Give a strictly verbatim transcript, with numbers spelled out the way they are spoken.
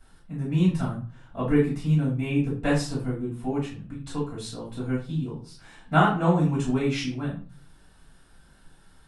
In the meantime, Abricotina made the best of her good fortune, betook herself to her heels, not knowing which way she went.